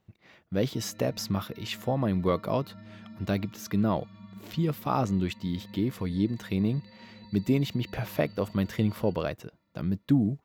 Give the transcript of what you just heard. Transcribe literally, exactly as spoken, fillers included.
Welche Steps mache ich vor meinem Workout? Und da gibt es genau vier Phasen, durch die ich gehe vor jedem Training, mit denen ich mich perfekt auf mein Training vorbereite, damit du